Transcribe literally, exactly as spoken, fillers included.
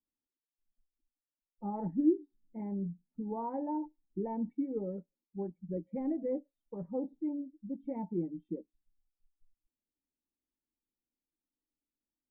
Aarhus and Kuala Lumpur were the candidates for hosting the championships.